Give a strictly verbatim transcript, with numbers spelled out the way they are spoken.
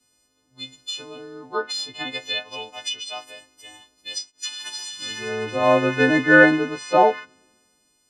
You can get that little extra stuff in. Yeah. Use all the vinegar into the salt.